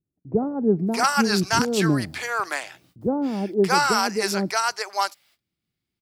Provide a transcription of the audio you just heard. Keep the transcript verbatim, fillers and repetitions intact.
God is not, God your, is not your repairman. God is God a God, is a God that wants